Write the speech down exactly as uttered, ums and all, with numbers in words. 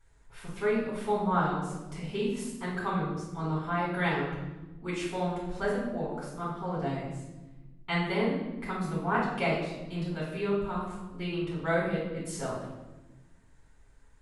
for three or four miles to heaths and commons on the higher ground, which formed pleasant walks on holidays. And then comes the white gate into the field path leading to Roe Head itself.